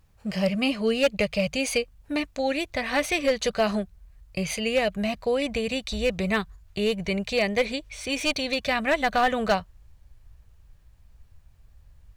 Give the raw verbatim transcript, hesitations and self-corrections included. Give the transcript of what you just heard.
घर में हुई एक डकैती से मैं पूरी तरह से हिल चुका हूँ, इसलिए अब मैं कोई देरी किए बिना एक दिन के अंदर ही सी सी टी वी कैमरा लगा लूंगा।